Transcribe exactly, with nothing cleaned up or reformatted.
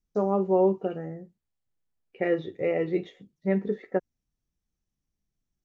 São à volta, né? Que a, ge- é, a gente sempre fica